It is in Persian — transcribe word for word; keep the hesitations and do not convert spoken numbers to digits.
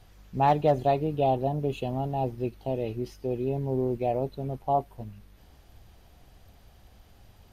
مرگ از رگ گردن به شما نزدیکتره. هیستوری مرورگراتونو پاک کنید.